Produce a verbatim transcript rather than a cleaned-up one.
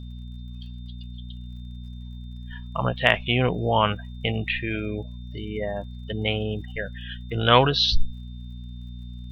I'm going to tack unit one into the uh, the name here. You'll notice